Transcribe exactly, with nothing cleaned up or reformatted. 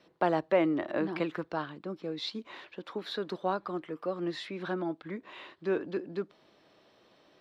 pas la peine euh, quelque part. Et donc il y a aussi, je trouve, ce droit, quand le corps ne suit vraiment plus, de, de, de